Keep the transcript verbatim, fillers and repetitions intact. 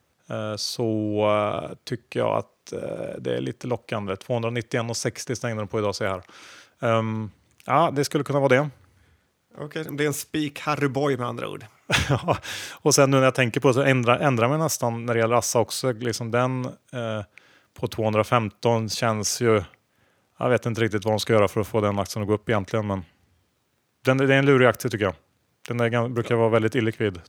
så tycker jag att det är lite lockande. tvåhundranittioen komma sextio stängde den på idag, ser jag här. Um, ja, det skulle kunna vara det. Okej, okay, det är en spik Harry Boy med andra ord. Ja, och sen nu när jag tänker på det så ändrar, ändrar mig nästan när det gäller Assa också. Liksom den eh, på tvåhundrafemton känns ju... Jag vet inte riktigt vad de ska göra för att få den aktien att gå upp egentligen. Men den, det är en lurig aktie tycker jag. Den där brukar vara väldigt illikvid.